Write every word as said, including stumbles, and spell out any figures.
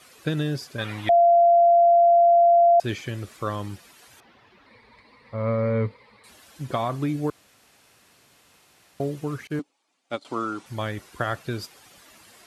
thinnest and position from uh godly worship. worship. That's where my practice